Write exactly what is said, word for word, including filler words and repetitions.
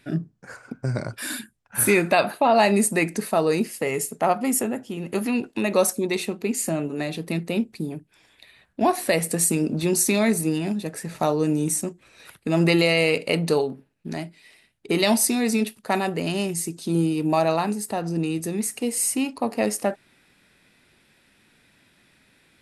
Sim, eu tava falando nisso daí que tu falou em festa. Eu tava pensando aqui. Eu vi um negócio que me deixou pensando, né? Já tem um tempinho. Uma festa, assim, de um senhorzinho, já que você falou nisso. O nome dele é, é Doug, né? Ele é um senhorzinho, tipo, canadense, que mora lá nos Estados Unidos. Eu me esqueci qual que é o estado.